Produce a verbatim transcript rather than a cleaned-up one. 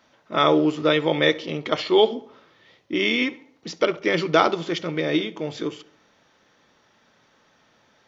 ah, o uso da Ivomec em cachorro. E espero que tenha ajudado vocês também aí com seus